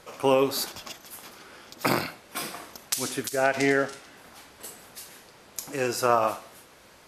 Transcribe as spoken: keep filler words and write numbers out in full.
close. What you've got here is uh,